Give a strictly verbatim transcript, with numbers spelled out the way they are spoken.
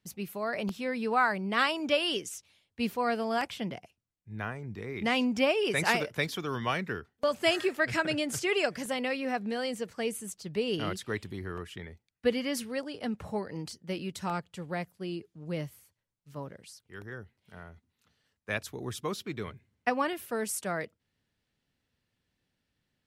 before, and here you are nine days before the election day. Nine days. Nine days. Thanks for the, I, thanks for the reminder. Well, thank you for coming in studio, because I know you have millions of places to be. No, it's great to be here, Roshini. But it is really important that you talk directly with voters. You're here. Uh, that's what we're supposed to be doing. I want to first start